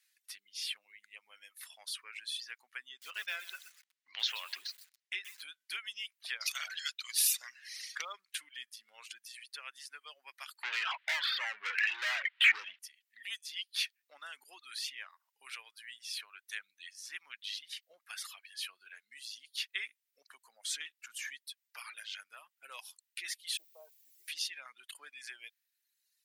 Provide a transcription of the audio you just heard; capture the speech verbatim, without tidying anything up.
Cette émission, il y a moi-même François, je suis accompagné de Reynald. Bonsoir à tous. Et de Dominique. Salut à tous. Comme tous les dimanches de dix-huit heures à dix-neuf heures, on va parcourir ensemble l'actualité ludique. On a un gros dossier hein, aujourd'hui sur le thème des emojis. On passera bien sûr de la musique et on peut commencer tout de suite par l'agenda. Alors, qu'est-ce qui se passe? C'est difficile hein, de trouver des événements.